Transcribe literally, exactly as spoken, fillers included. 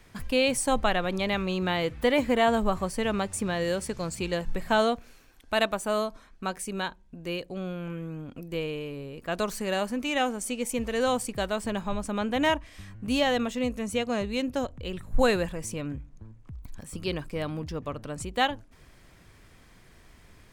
Más que eso, para mañana mínima de tres grados bajo cero, máxima de doce con cielo despejado. Para pasado, máxima de, un, de catorce grados centígrados, así que si entre dos y catorce nos vamos a mantener. Día de mayor intensidad con el viento el jueves recién, así que nos queda mucho por transitar.